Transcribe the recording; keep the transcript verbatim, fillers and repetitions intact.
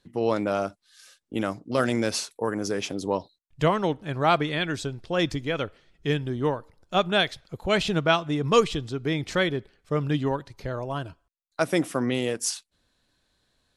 people and, uh, you know, learning this organization as well. Darnold and Robbie Anderson played together in New York. Up next, a question about the emotions of being traded from New York to Carolina. I think for me, it's